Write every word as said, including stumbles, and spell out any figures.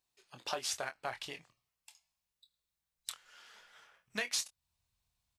and paste that back in. Next,